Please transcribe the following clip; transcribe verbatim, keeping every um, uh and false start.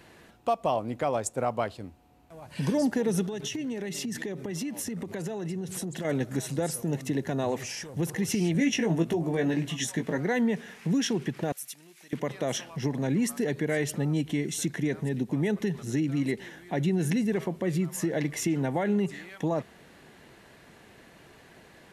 Попал Николай Старобахин. Громкое разоблачение российской оппозиции показал один из центральных государственных телеканалов. В воскресенье вечером в итоговой аналитической программе вышел пятнадцатиминутный репортаж. Журналисты, опираясь на некие секретные документы, заявили, один из лидеров оппозиции Алексей Навальный платный